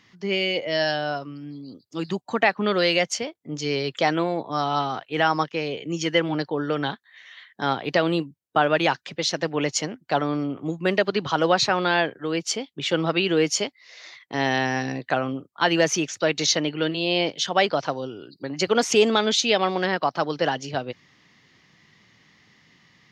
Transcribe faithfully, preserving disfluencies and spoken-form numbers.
মধ্যে আম ওই দুঃখটা এখনো রয়ে গেছে যে কেন আ এরা আমাকে নিজেদের মনে করল না। আ এটা উনি বারবারই আক্ষেপের সাথে বলেছেন। কারণ মুভমেন্টের প্রতি ভালোবাসা উনার রয়েছে, ভীষণভাবেই রয়েছে। অ্যা কারণ আদিবাসী এক্সপ্লয়টেশন এগুলো নিয়ে সবাই কথা বল মানে যেকোনো সেন মানুষই আমার মনে হয় কথা বলতে রাজি হবে।